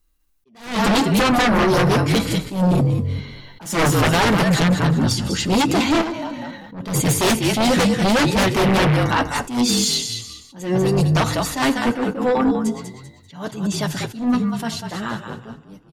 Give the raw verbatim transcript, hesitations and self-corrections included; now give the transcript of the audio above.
Det är mycket man gör utvecklingen. Alltså förvärvet kan nicht von Schweden her. Und das ist sehr schwierig, weil wenn man ja praktisch, also wenn meine Tochter sagt, gewohnt, ja, dann ist einfach immer fast da.